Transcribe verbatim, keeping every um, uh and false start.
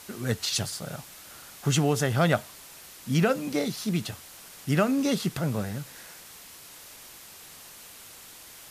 외치셨어요. 구십오 세 현역. 이런 게 힙이죠. 이런 게 힙한 거예요.